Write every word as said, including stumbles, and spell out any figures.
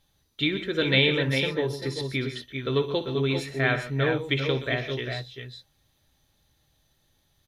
Due to the name and symbols dispute, the local police have no official badges.